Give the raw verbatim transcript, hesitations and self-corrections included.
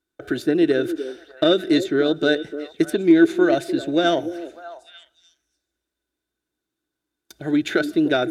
representative of Israel, but it's a mirror for us as well. Are we trusting God